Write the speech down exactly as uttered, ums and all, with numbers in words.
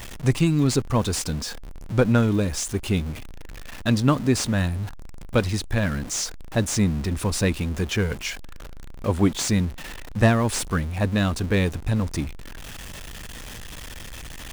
The king was a Protestant, but no less the king. And not this man, but his parents, had sinned in forsaking the church, of which sin their offspring had now to bear the penalty.